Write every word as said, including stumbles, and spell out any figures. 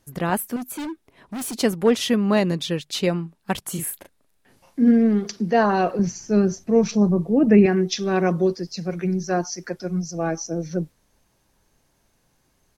Здравствуйте. Вы сейчас больше менеджер, чем артист. Да, с, с прошлого года я начала работать в организации, которая называется The